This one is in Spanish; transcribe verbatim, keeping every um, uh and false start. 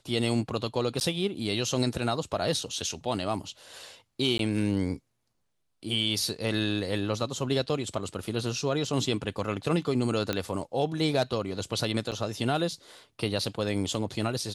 tiene un protocolo que seguir y ellos son entrenados para eso, se supone, vamos. Y, y el, el, los datos obligatorios para los perfiles de usuarios son siempre correo electrónico y número de teléfono. Obligatorio. Después hay métodos adicionales que ya se pueden, son opcionales